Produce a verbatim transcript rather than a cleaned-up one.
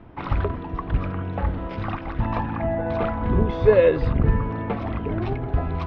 Who says